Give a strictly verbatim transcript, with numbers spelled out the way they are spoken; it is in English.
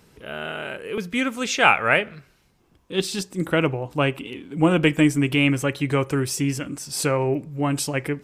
uh, it was beautifully shot, right? It's just incredible. Like, one of the big things in the game is like you go through seasons. So once like a,